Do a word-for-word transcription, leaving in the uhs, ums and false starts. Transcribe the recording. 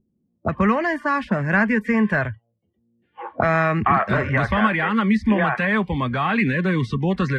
Polona in Saša, Radio Center. Um, A, ja, Gospa Marjana, mi smo ja. Mateju pomagali, ne, da je v soboto z